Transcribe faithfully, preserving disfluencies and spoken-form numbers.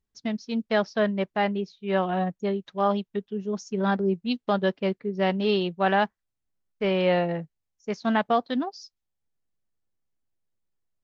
même si une personne n'est pas née sur un territoire, il peut toujours s'y rendre et vivre pendant quelques années. Et voilà, c'est euh, c'est son appartenance.